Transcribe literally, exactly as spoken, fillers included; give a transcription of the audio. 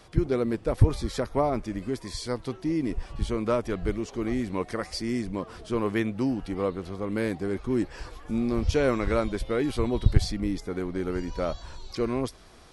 Più della metà, forse chissà quanti di questi sessantottini si sono dati al berlusconismo, al craxismo, sono venduti proprio totalmente, per cui non c'è una grande speranza. Io sono molto pessimista, devo dire la verità. Cioè,